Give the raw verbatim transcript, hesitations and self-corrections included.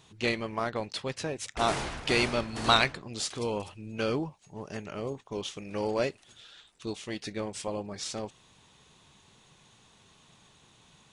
GamerMag on Twitter. It's at GamerMag underscore no, or N O, of course, for Norway. Feel free to go and follow myself.